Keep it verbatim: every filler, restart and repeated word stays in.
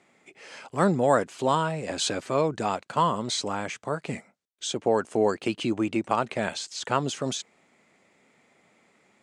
Learn more at flysfo.com slash parking. Support for K Q E D podcasts comes from